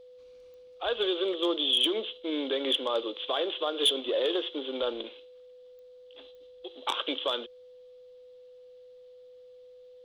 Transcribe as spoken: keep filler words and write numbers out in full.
Also wir sind so die Jüngsten, denke ich mal, so zweiundzwanzig und die Ältesten sind dann achtundzwanzig.